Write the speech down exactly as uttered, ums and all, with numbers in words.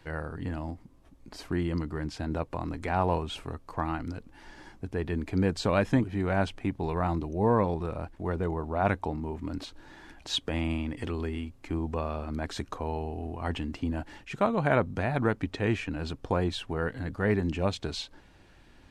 where, you know, three immigrants end up on the gallows for a crime that, that they didn't commit. So I think if you ask people around the world uh, where there were radical movements, Spain, Italy, Cuba, Mexico, Argentina, Chicago had a bad reputation as a place where a great injustice